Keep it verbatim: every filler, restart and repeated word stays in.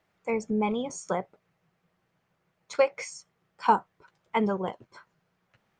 There's many a slip 'twixt cup and the lip.